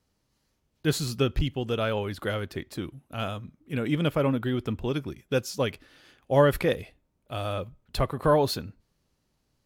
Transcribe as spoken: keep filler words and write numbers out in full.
this is the people that I always gravitate to. Um, you know, even if I don't agree with them politically, that's like R F K, uh, Tucker Carlson,